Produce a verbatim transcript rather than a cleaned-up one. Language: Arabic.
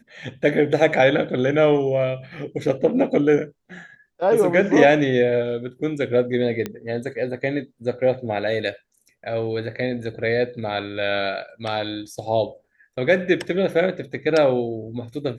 تاجر ضحك علينا كلنا و... وشطبنا كلنا. بس ايوه بجد بالظبط. يعني آه، بتكون ذكريات جميلة جدا، يعني إذا إذا كانت ذكريات مع العيلة، أو إذا كانت ذكريات مع ال... مع الصحاب، فبجد بتبقى فعلا تفتكرها ومحطوطة